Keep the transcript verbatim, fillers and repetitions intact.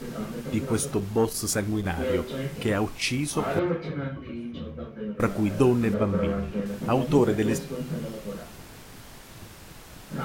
di questo boss sanguinario che ha ucciso, tra cui donne e bambini, autore delle